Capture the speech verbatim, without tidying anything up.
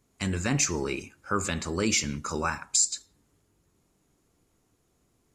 And eventually her ventilation collapsed.